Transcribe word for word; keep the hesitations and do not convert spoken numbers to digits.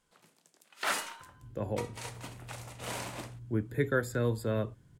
the hole. We pick ourselves up,